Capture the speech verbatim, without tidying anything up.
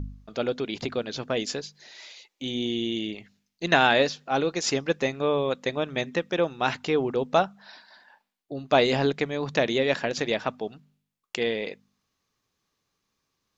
cuanto a lo turístico en esos países. Y, y nada, es algo que siempre tengo, tengo en mente, pero más que Europa, un país al que me gustaría viajar sería Japón, que